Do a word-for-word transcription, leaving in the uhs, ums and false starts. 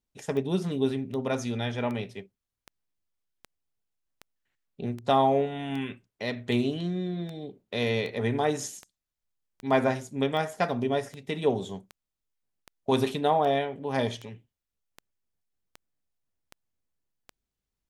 que saber duas línguas no Brasil, né, geralmente. Então, é bem, é, é bem mais, mais, arris- bem mais arriscado, não, bem mais criterioso. Coisa que não é do resto.